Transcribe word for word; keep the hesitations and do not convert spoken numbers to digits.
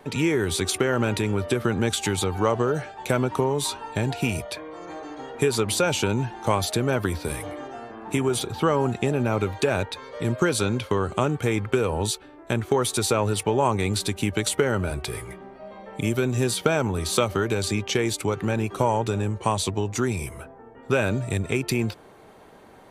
Years experimenting with different mixtures of rubber, chemicals, and heat. His obsession cost him everything. He was thrown in and out of debt, imprisoned for unpaid bills, and forced to sell his belongings to keep experimenting. Even his family suffered as he chased what many called an impossible dream. Then, in eighteen